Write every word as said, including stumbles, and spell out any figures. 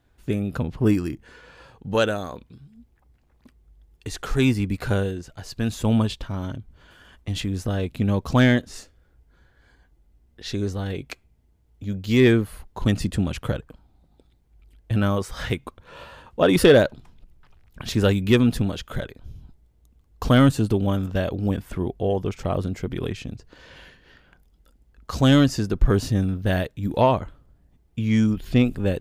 thing completely. But um, it's crazy because I spend so much time. And she was like, you know, Clarence, she was like, you give Quincy too much credit. And I was like, why do you say that? She's like, you give him too much credit. Clarence is the one that went through all those trials and tribulations. Clarence is the person that you are. You think that